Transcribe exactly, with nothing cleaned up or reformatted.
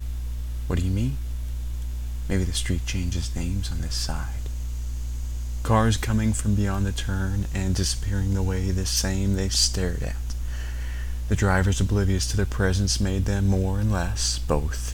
What do you mean? Maybe the street changes names on this side. Cars coming from beyond the turn and disappearing the way the same they stared at. The drivers, oblivious to their presence, made them more and less, both,